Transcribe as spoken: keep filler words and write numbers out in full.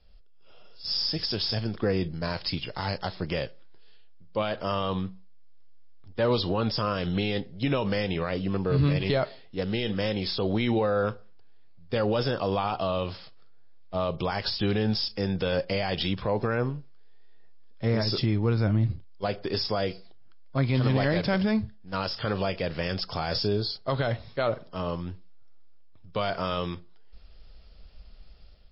sixth or seventh grade math teacher. I, I forget. But um, there was one time me and, you know Manny, right? You remember mm-hmm, Manny? Yeah. Yeah, me and Manny. So we were, there wasn't a lot of uh, black students in the A I G program. A I G, so, what does that mean? Like, it's like... Like engineering like type thing? No, it's kind of like advanced classes. Okay, got it. Um, But um,